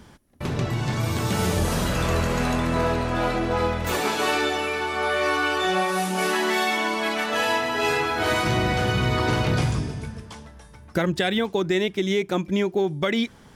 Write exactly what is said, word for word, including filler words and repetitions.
कर्मचारियों को देने के लिए कंपनियों को बड़ी